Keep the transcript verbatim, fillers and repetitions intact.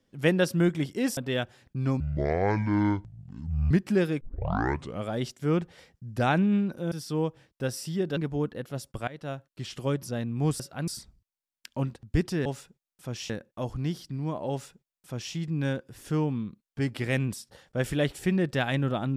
Wenn das möglich ist, der normale mittlere Wert erreicht wird, dann äh, ist es so, dass hier das Angebot etwas breiter gestreut sein muss. Und bitte auf, auch nicht nur auf verschiedene Firmen begrenzt, weil vielleicht findet der ein oder andere